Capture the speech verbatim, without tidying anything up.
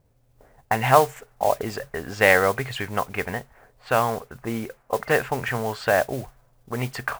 And health is zero because we've not given it. So the update function will say, oh, we need to